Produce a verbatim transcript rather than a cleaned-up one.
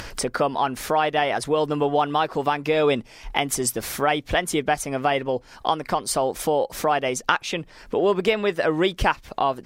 to come on Friday as world number one Michael van Gerwen enters the fray. Plenty of betting available on the console for Friday's action, but we'll begin with a recap of